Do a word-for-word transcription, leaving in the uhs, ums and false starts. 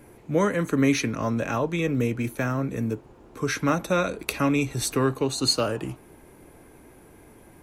More information on the Albion may be found in the Pushmataha County Historical Society.